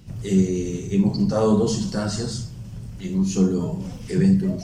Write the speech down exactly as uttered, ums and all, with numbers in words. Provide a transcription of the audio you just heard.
Eh, hemos juntado dos instancias en un solo evento.